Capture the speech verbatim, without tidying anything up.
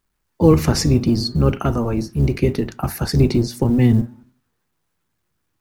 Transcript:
All facilities not otherwise indicated are facilities for men.